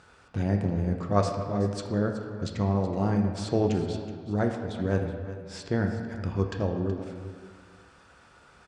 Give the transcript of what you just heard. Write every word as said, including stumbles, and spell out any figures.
Diagonally across the wide square was drawn a line of soldiers, rifles ready, staring at the hotel roof.